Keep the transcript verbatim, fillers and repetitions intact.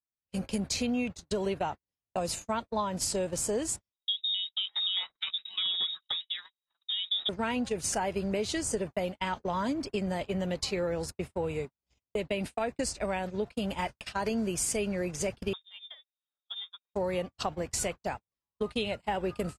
can continue to deliver those frontline services. The range of saving measures that have been outlined in the in the materials before you. They've been focused around looking at cutting the senior executive Victorian public sector, looking at how we can